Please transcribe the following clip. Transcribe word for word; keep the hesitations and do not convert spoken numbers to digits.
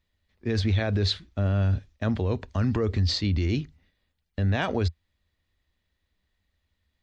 is we had this uh, envelope, unbroken C D, and that was